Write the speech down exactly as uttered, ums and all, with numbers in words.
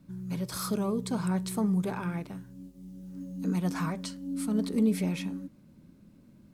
met het grote hart van Moeder Aarde en met het hart van het universum.